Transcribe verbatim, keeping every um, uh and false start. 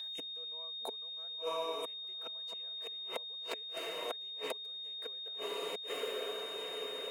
ᱤᱧ ᱫᱚ ᱱᱚᱣᱟ ᱜᱚᱱᱚᱝᱟᱱ ᱮᱱᱴᱤᱠ ᱢᱟᱹᱪᱤ ᱟᱹᱠᱷᱨᱤᱧ ᱵᱟᱵᱚᱫ ᱛᱮ ᱟᱹᱰᱤ ᱵᱚᱛᱚᱨᱤᱧ ᱟᱹᱭᱠᱟᱹᱣ ᱮᱫᱟ।